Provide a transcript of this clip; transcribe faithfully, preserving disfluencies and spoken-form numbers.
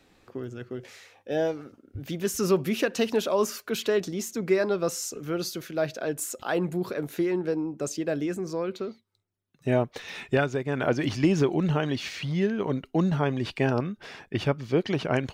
Cool, sehr cool. Äh, wie bist du so büchertechnisch aufgestellt? Liest du gerne? Was würdest du vielleicht als ein Buch empfehlen, wenn das jeder lesen sollte? Ja, ja, sehr gerne. Also ich lese unheimlich viel und unheimlich gern. Ich habe wirklich ein